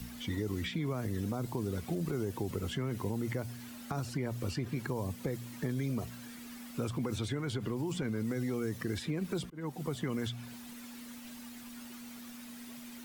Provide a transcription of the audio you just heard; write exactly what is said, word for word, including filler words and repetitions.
Shigeru Ishiba en el marco de la Cumbre de Cooperación Económica Asia-Pacífico APEC en Lima. Las conversaciones se producen en medio de crecientes preocupaciones